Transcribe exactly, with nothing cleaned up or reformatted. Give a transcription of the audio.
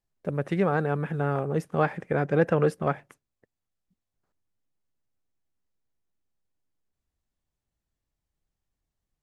طب ما تيجي معانا يا عم، احنا ناقصنا واحد كده، ثلاثة وناقصنا واحد.